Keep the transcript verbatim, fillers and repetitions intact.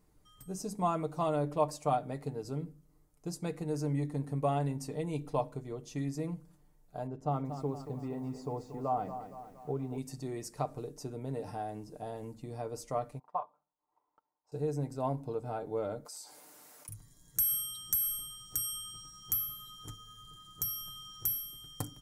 This is my Meccano clock stripe mechanism. This mechanism you can combine into any clock of your choosing, and the timing source can be any source you like. All you need to do is couple it to the minute hand and you have a striking clock. So here's an example of how it works.